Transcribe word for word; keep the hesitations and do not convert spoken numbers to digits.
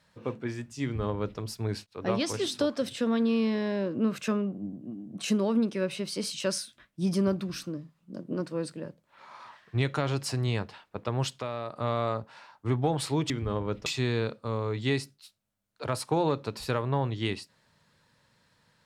по позитивного в этом смысле. А да, есть ли что-то, в чем они, ну, в чем чиновники вообще все сейчас единодушны, на, на твой взгляд? Мне кажется, нет. Потому что э, в любом случае в этом э, есть раскол, этот все равно он есть.